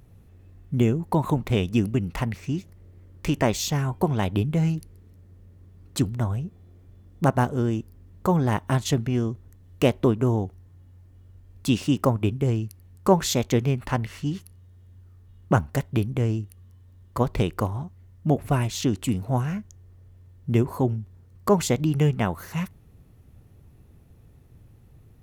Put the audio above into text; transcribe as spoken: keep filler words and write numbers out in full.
Nếu con không thể giữ mình thanh khiết, thì tại sao con lại đến đây? Chúng nói, bà bà ơi, con là Anselmille, kẻ tội đồ. Chỉ khi con đến đây, con sẽ trở nên thanh khiết. Bằng cách đến đây, có thể có một vài sự chuyển hóa. Nếu không, con sẽ đi nơi nào khác.